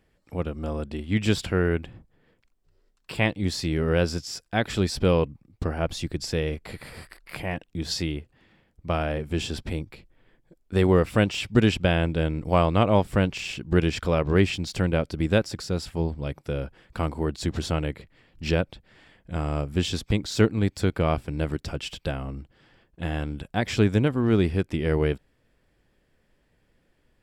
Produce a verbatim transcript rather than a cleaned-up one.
What a melody. You just heard Can't You See, or as it's actually spelled, perhaps you could say Can't You See, by Vicious Pink. They were a French-British band, and while not all French-British collaborations turned out to be that successful, like the Concorde Supersonic Jet, uh, Vicious Pink certainly took off and never touched down. And actually, they never really hit the airwave.